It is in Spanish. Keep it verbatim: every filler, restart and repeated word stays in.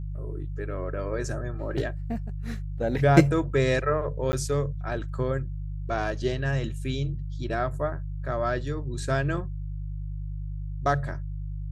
Uy, pero bro, esa memoria. Dale. Gato, perro, oso, halcón, ballena, delfín, jirafa, caballo, gusano, vaca.